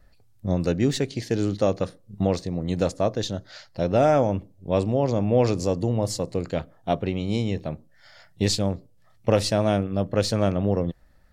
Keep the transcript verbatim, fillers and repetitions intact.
он добился каких-то результатов, может, ему недостаточно, тогда он, возможно, может задуматься только о применении, там, если он профессиональ, на профессиональном уровне